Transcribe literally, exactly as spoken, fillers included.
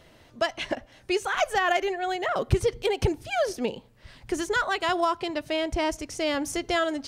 But besides that, I didn't really know, because it, and it confused me. Because it's not like I walk into Fantastic Sam, sit down in the